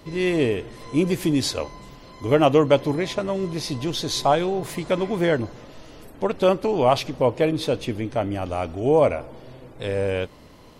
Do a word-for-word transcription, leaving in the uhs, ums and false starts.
E indefinição. O governador Beto Richa não decidiu se sai ou fica no governo. Portanto, acho que qualquer iniciativa encaminhada agora é,